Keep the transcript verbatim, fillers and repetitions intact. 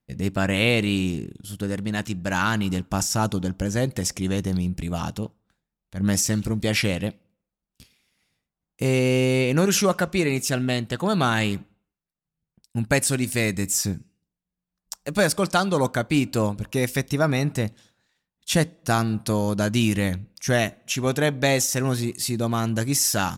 dei pareri su determinati brani del passato o del presente, scrivetemi in privato, per me è sempre un piacere. E non riuscivo a capire inizialmente come mai un pezzo di Fedez, e poi ascoltandolo ho capito, perché effettivamente c'è tanto da dire, cioè ci potrebbe essere, uno si, si domanda chissà